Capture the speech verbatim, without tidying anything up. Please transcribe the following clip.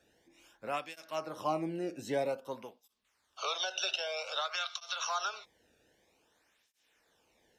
Rabia Qadir Xonimni ziyorat qildik. Hurmatli Rabia Qadir Xonim,